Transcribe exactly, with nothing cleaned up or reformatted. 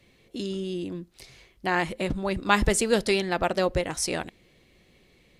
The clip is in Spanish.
Y nada, es muy más específico, estoy en la parte de operaciones.